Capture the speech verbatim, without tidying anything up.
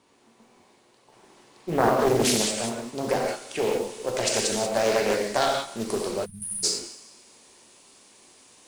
今お読みしましたのが今日私たちの与えられた御言葉です。